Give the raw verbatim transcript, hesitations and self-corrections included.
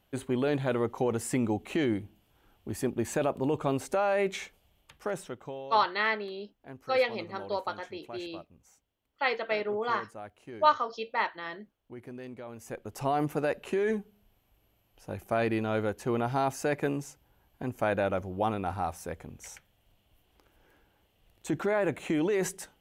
We learned how to record a single cue. We simply set up the look on stage, press record ก่อนหน้านี้ก็ยังเห็นทำตัวปกติดีใครจะไปรู้ล่ะว่าเขาคิดแบบนั้น We can then go and set the time for that cue. Say fade in over two and a half seconds and fade out over one and a half seconds. To create a cue list,